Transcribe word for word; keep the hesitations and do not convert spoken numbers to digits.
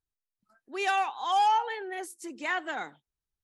We are all in this together.